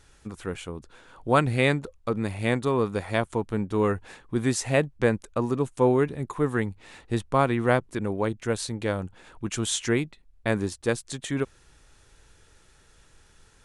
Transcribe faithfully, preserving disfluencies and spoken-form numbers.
the threshold, one hand on the handle of the half-open door, with his head bent a little forward and quivering, his body wrapped in a white dressing gown, which was straight and as destitute of